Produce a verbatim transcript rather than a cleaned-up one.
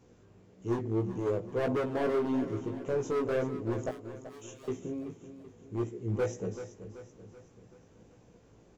It would be a problem morally if it cancelled them without negotiating with investors.